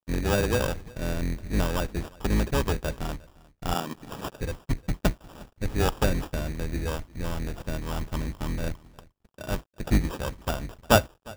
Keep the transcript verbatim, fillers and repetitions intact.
you let it go, and you know, like it's pretty much over at that time. Um, if you're a certain stone, maybe you'll, you'll understand where I'm coming from there. Uh, it's easy to understand. But